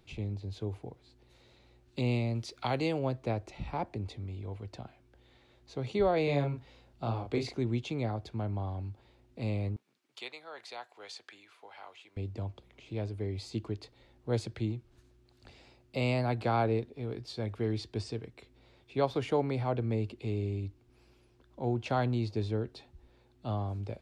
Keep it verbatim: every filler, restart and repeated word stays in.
and so forth. And I didn't want that to happen to me over time. So here I am uh, basically reaching out to my mom and getting her exact recipe for how she made dumplings. She has a very secret recipe, and I got it. It's like very specific. She also showed me how to make a old Chinese dessert um, that